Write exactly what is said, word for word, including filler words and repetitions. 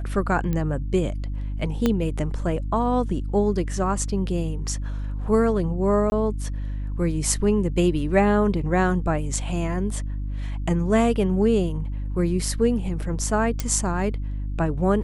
forgotten them a bit, and he made them play all the old exhausting games, whirling worlds, where you swing the baby round and round by his hands, and leg and wing, where you swing him from side to side by one